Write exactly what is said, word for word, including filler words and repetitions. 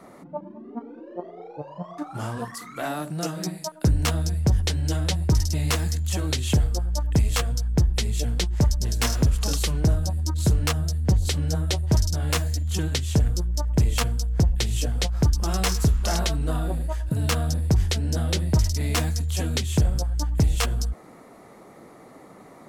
My world's a bad night, a night, a night. Yeah, я хочу еще, еще, еще. Не знаю, что со мной, со мной, со мной. Но я хочу еще, еще, еще. My world's a bad night, a night, a night. Yeah, я хочу еще, еще.